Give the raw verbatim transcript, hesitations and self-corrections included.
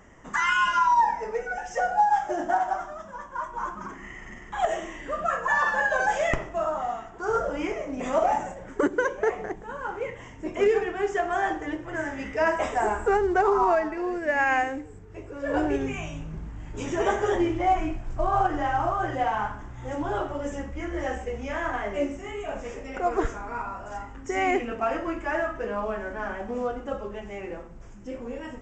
Ah, binigyan siya mo! Kumantakan na tiempo! ¿Todo bien, y vos? Todo bien. Es mi primera llamada al teléfono de mi casa. Son dos oh, boludas. Te escucho con delay. Me llamas con delay. Hola, hola. Me muevo porque se pierde la señal. ¿En serio? Sé que tenés por pagada. Sí, lo pagué muy caro, pero bueno, nada, es muy bonito porque es negro. Che, Juliana se